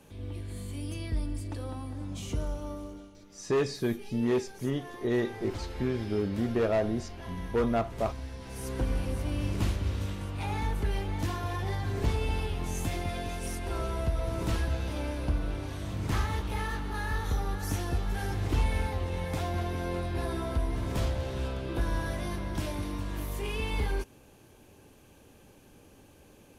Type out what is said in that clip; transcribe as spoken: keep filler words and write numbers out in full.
C'est ce qui explique et excuse le libéralisme bonapartiste.